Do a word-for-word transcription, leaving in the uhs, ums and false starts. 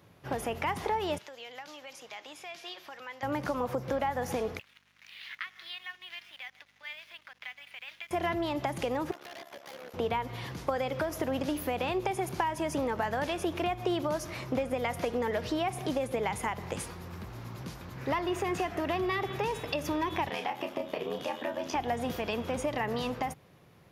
José Castro y estudio en la Universidad ICESI formándome como futura docente. Aquí en la universidad tú puedes encontrar diferentes herramientas que en un futuro te permitirán poder construir diferentes espacios innovadores y creativos desde las tecnologías y desde las artes. La licenciatura en Artes es una carrera que te permite aprovechar las diferentes herramientas